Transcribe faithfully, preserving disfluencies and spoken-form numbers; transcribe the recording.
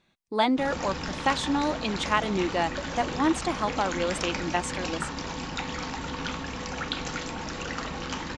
lender, or professional in Chattanooga that wants to help our real estate investor listen.